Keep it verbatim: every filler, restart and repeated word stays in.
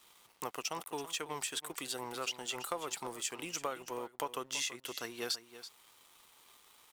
Na początku chciałbym się skupić, zanim zacznę dziękować, mówić o liczbach, bo po to dzisiaj tutaj jest.